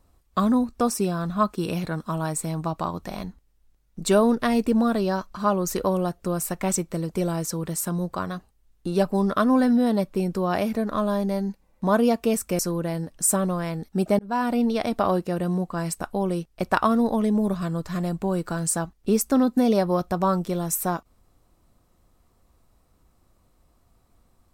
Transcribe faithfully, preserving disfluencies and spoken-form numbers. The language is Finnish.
Anu tosiaan haki ehdonalaiseen vapauteen. Joan äiti Maria halusi olla tuossa käsittelytilaisuudessa mukana. Ja kun Anulle myönnettiin tuo ehdonalainen, Maria keskeisuuden sanoen, miten väärin ja epäoikeudenmukaista oli, että Anu oli murhannut hänen poikansa, istunut neljä vuotta vankilassa